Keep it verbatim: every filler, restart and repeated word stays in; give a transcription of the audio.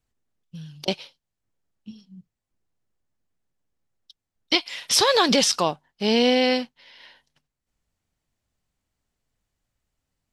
うん、え、うん、え、そうなんですか。ええ、